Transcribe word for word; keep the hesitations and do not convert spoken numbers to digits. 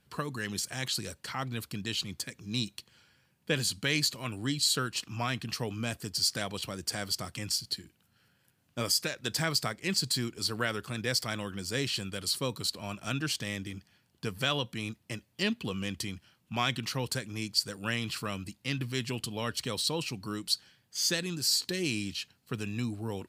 programming is actually a cognitive conditioning technique that is based on researched mind control methods established by the Tavistock Institute. Now, the, the Tavistock Institute is a rather clandestine organization that is focused on understanding, developing, and implementing mind control techniques that range from the individual to large-scale social groups, setting the stage for the New World